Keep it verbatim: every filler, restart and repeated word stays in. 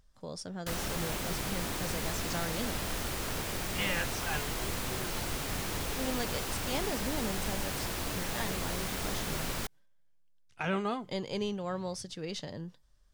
cool. Somehow they still knew it wasn't him because I guess he's already in it. Yeah, it's, I don't know. I mean, like, it scanned his hand and said it's your gun. Why would you question it? I don't know. In any normal situation.